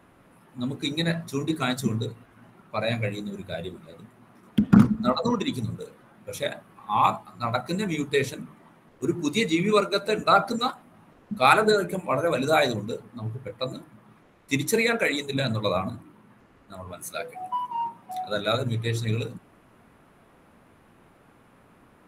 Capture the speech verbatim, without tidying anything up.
നമുക്ക് ഇങ്ങനെ ചൂണ്ടിക്കാണിച്ചുകൊണ്ട് പറയാൻ കഴിയുന്ന ഒരു കാര്യമില്ല. അത് നടന്നുകൊണ്ടിരിക്കുന്നുണ്ട്. പക്ഷെ ആ നടക്കുന്ന മ്യൂട്ടേഷൻ ഒരു പുതിയ ജീവിവർഗത്തെ ഉണ്ടാക്കുന്ന കാലദൈർഘ്യം വളരെ വലുതായതുകൊണ്ട് നമുക്ക് പെട്ടെന്ന് തിരിച്ചറിയാൻ കഴിയുന്നില്ല എന്നുള്ളതാണ് നമ്മൾ മനസ്സിലാക്കേണ്ടത്. അതല്ലാതെ മ്യൂട്ടേഷനുകൾ